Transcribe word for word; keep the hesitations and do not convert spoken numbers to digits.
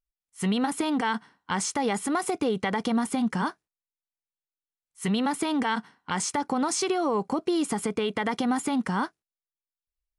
すみませんが、明日休ませていただけませんか？すみませんが、明日この資料をコピーさせていただけませんか？